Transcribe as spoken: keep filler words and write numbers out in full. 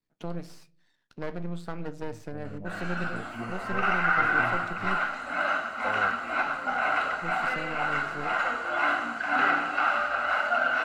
توريس. اللعيبه دي بص عامله ازاي السنه دي، بص بدري، بص بدري اللي كان بيتصاب كتير، اه بص سامي عامل ازاي.